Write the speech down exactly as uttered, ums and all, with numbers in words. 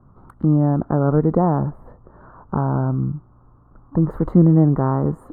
and I love her to death. Um, thanks for tuning in, guys.